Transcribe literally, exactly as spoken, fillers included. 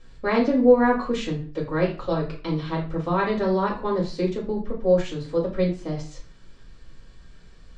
Brandon wore our cushion, the great cloak, and had provided a like one of suitable proportions for the princess.